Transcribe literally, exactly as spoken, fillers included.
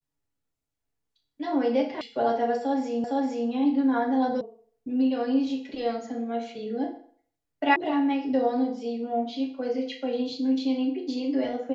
Não, e detalhe, tipo, ela tava sozinha, sozinha, e do nada ela doou milhões de crianças numa fila pra, pra McDonald's e um monte de coisa, tipo, a gente não tinha nem pedido, ela foi